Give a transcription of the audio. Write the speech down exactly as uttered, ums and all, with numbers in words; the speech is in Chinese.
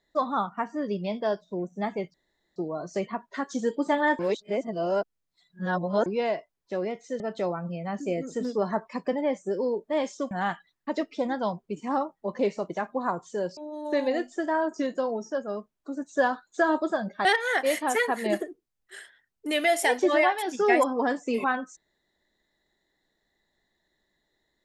说哈，他是里面的厨师那些煮了，所以他他其实不像那个的，那我们九月九月吃这个九王爷那些吃素，他他跟那些食物那些素啊，他就偏那种比较，我可以说比较不好吃的素，哦、所以每次吃到其实中午吃的时候，不是吃啊吃啊不是很开心，因为他他没有。你有没有想过？其实外面的素我我很喜欢吃。